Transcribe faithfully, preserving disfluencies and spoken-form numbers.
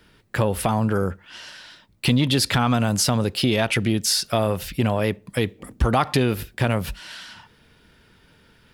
co-founder. Can you just comment on some of the key attributes of, you know, a, a productive kind of